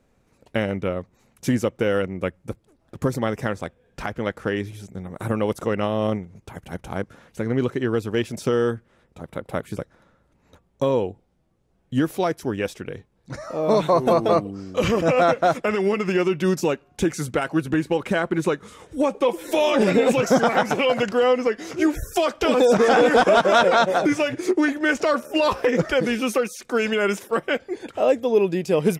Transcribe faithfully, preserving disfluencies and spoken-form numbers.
And uh, she's up there, and like the, the person behind the counter is like typing like crazy. She's, and I don't know what's going on. Type, type, type. She's like, let me look at your reservation, sir. Type, type, type. She's like, oh, your flights were yesterday. Oh. And then one of the other dudes like takes his backwards baseball cap and is like, what the fuck? And just like slams it on the ground. He's like, you fucked us. He's like, we missed our flight. And he just starts screaming at his friend. I like the little detail. His